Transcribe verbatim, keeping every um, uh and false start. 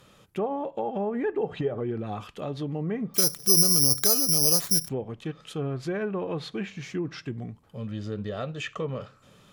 Da oh, je doch hier gelacht. Also im Moment, du nimmst noch Göllen, aber das nicht wahr. Jetzt äh, selten aus richtig gut Stimmung. Und wie sind die an dich gekommen?